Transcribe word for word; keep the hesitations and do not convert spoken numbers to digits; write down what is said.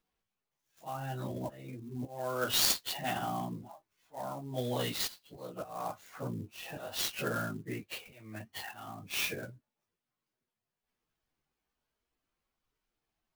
Finally, Morristown formally split off from Chester and became a township.